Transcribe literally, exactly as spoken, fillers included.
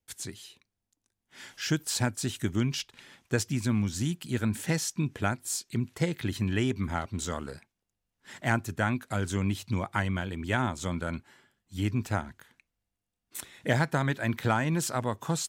sich. Schütz hat sich gewünscht, dass diese Musik ihren festen Platz im täglichen Leben haben solle. Erntedank also nicht nur einmal im Jahr, sondern jeden Tag. Er hat damit ein kleines, aber kostbares